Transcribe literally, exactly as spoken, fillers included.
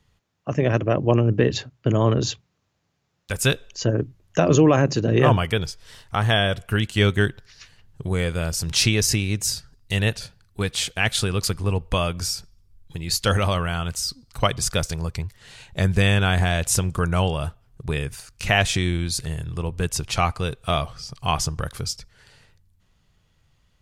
I think I had about one and a bit bananas. That's it? So that was all I had today, yeah. Oh, my goodness. I had Greek yogurt with uh, some chia seeds in it, which actually looks like little bugs when you stir it all around. It's quite disgusting looking. And then I had some granola with cashews and little bits of chocolate. Oh, it's an awesome breakfast.